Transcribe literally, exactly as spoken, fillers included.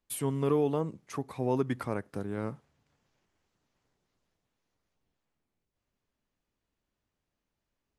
Misyonları olan çok havalı bir karakter ya.